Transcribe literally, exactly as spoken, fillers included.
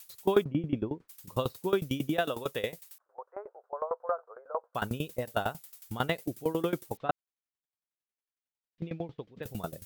ঘছকৈ দি দিলোঁ ঘছকৈ দি দিয়াৰ লগতে গোটেই ওপৰৰ পৰা ধৰি লওক পানী এটা মানে ওপৰলৈ ফকা মোৰ চকুতে সোমালে